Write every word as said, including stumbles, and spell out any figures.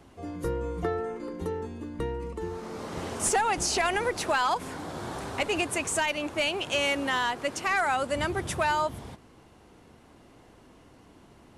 So it's show number twelve. I think it's an exciting thing in uh, the tarot. The number twelve